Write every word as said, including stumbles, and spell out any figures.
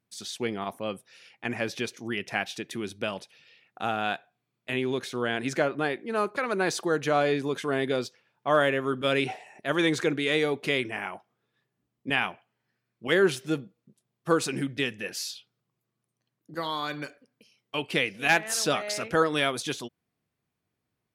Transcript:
to swing off of, and has just reattached it to his belt. Uh, and he looks around. He's got, you know, kind of a nice square jaw. He looks around and goes, all right, everybody, everything's going to be A-okay now. Now, where's the person who did this? Gone. Okay, that sucks. Away. Apparently I was just a